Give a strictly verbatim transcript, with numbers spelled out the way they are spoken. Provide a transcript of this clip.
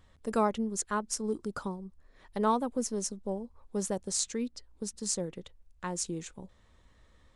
The garden was absolutely calm, and all that was visible was that the street was deserted, as usual.